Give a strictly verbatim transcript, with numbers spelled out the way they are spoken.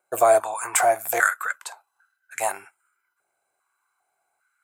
viable and try VeraCrypt. Again,